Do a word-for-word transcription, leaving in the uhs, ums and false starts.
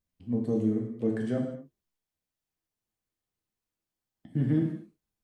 Not alıyorum. Bakacağım. Hı hı.